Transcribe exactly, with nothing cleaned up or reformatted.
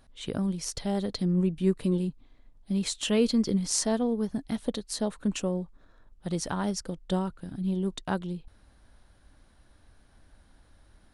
She only stared at him rebukingly, and he straightened in his saddle with an effort at self-control, but his eyes got darker and he looked ugly.